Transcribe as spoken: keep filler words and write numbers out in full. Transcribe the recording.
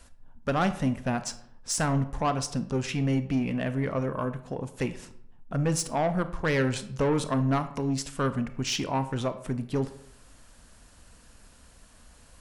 But I think that, sound Protestant though she may be in every other article of faith, amidst all her prayers those are not the least fervent which she offers up for the guilt